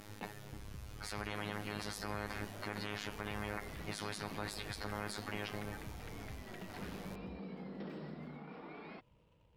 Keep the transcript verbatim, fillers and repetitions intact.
Со временем гель застывает, как твердейший полимер, и свойства пластика становятся прежними.